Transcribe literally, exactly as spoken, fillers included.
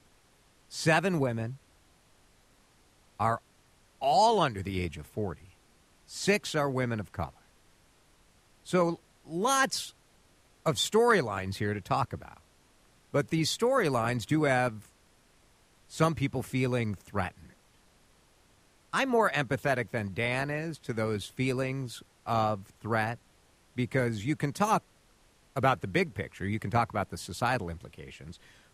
Seven women are all under the age of forty. Six are women of color. So lots of storylines here to talk about. But these storylines do have some people feeling threatened. I'm more empathetic than Dan is to those feelings of threat, because you can talk about the big picture. You can talk about the societal implications.